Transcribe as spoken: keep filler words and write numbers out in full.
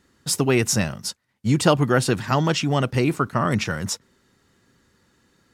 That's the way it sounds. You tell Progressive how much you want to pay for car insurance,